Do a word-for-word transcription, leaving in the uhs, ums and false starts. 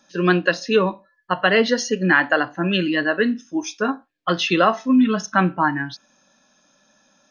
L'instrumentació apareix assignat a la família de vent fusta, el xilòfon i les campanes.